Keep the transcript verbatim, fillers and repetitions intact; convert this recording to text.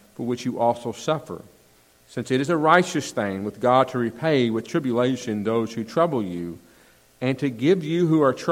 for which you also suffer, since it is a righteous thing with God to repay with tribulation those who trouble you, and to give you who are troubled